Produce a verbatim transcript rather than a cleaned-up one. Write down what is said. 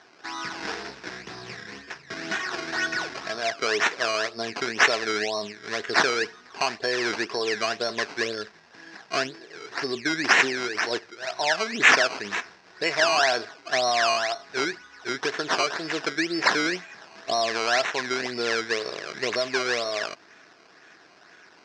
And Echoes, uh, nineteen seventy-one. Like I said, Pompeii was recorded not that much later. And so the B B C is like, all of these sections, they had uh, eight, eight different sections at the B B C. Uh, the last one being the, the November uh,